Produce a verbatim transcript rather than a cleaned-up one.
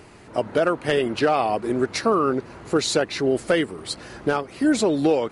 a better paying job in return for sexual favors. Now, here's a look